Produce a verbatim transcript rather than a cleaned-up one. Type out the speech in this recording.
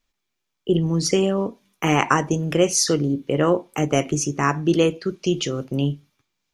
Il museo è ad ingresso libero ed è visitabile tutti i giorni.